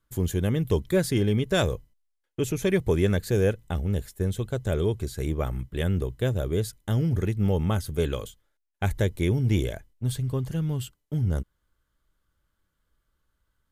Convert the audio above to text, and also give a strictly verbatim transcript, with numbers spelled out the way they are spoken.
funcionamiento casi ilimitado. Los usuarios podían acceder a un extenso catálogo que se iba ampliando cada vez a un ritmo más veloz, hasta que un día nos encontramos una